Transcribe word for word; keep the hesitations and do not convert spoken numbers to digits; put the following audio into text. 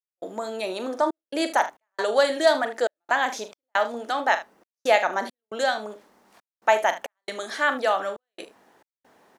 โอ้มึงอย่างนี้มึงต้องรีบจัดการแล้วเว้ยเรื่องมันเกิดตั้งอาทิตย์ที่แล้วมึงต้องแบบเคลียร์กับมันให้รู้เรื่องมึงไปจัดการเลยมึงห้ามยอมนะเว้ย